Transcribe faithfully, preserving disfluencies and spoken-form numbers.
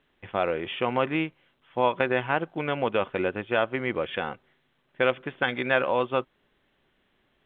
فرای شمالی فاقد هر گونه مداخلت جوی می باشند. ترافیک سنگین در آزاد